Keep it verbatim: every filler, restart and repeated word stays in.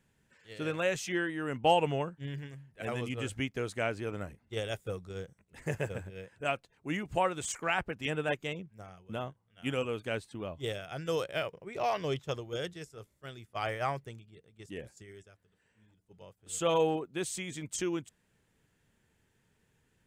Yeah. So then last year you're in Baltimore, mm-hmm. and then you good. just beat those guys the other night. Yeah, that felt good. That felt good. Now, were you part of the scrap at the end of that game? Nah, no. Nah. You know those guys too well. Yeah, I know. Uh, we all know each other well. It's just a friendly fire. I don't think it, get, it gets yeah. too serious after the football field. So this season, two and